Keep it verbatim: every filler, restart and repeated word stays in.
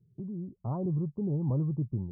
ఇది ఆయన వృత్తినే మలుపు తిప్పింది.